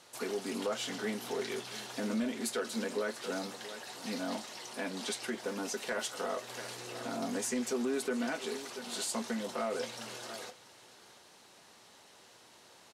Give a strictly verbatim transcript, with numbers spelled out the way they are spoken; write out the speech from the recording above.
they will be lush and green for you. And the minute you start to neglect them, you know, and just treat them as a cash crop, um, they seem to lose their magic. There's just something about it.